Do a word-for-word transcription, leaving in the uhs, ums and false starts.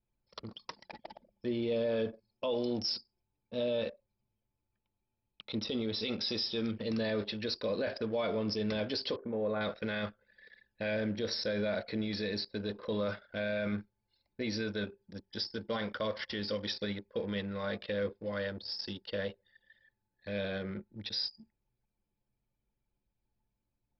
the uh, old uh, continuous ink system in there, which I've just got left the white ones in there. I've just took them all out for now, um, just so that I can use it as for the colour. Um, these are the, the just the blank cartridges. Obviously you put them in like a Y M C K. Um, just